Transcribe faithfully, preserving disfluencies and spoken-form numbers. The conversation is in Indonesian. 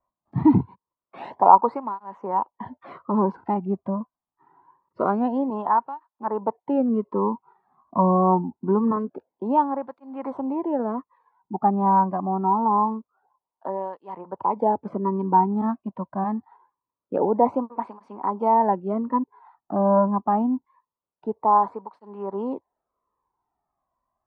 Kalau aku sih malas ya, kalau harus kayak gitu. Soalnya ini apa ngeribetin gitu. Oh, belum nanti, iya ngeribetin diri sendiri lah. Bukannya nggak mau nolong, eh, ya ribet aja pesenannya banyak gitu kan. Ya udah sih masing-masing aja. Lagian kan eh, ngapain kita sibuk sendiri